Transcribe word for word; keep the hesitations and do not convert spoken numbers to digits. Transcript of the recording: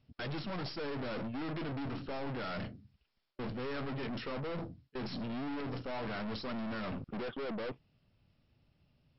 I just want to say that you're going to be the fall guy. If they ever get in trouble, it's you or the fall guy. I'm just letting you know. Guess what, bud?